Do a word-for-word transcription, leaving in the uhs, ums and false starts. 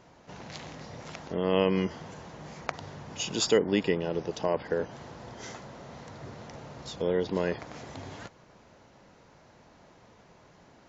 Um, should just start leaking out of the top here. So there's my